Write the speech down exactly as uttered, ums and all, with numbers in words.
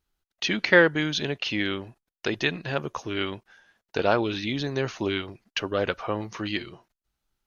Two caribous in a queue, they didn't have a clue that I was using their flue to write a poem for you.